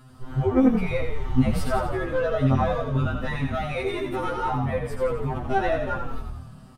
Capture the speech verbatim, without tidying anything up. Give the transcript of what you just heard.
next ವಿಡಿಯೋಗಳೆಲ್ಲ ಯಾವ ಯಾವಾಗ ಬರುತ್ತೆ, ಏನೇನು ಥರದ ಅಪ್ಡೇಟ್ಸ್ಗಳು ಕೊಡ್ತಾರೆ ಅಂತ